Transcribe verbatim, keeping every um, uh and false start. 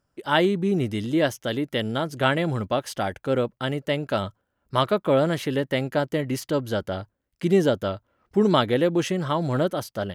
आई बी न्हिदिल्ली आसताली तेन्नाच गाणें म्हणपाक स्टार्ट करप आनी तेंकां, म्हाका कळनाशिल्लें तेंकां तें डिस्टर्ब जाता, कितें जाता, पूण म्हागेले बशेन हांव म्हणत आसतालें.